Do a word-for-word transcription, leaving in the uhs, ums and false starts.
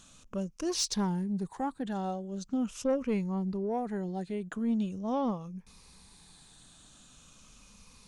But this time the crocodile was not floating on the water like a greeny log.